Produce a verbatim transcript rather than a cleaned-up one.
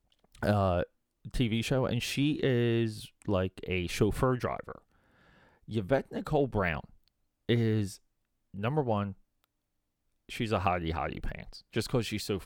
uh, T V show, and she is like a chauffeur driver. Yvette Nicole Brown is, number one, she's a hottie hottie pants. Just because she's so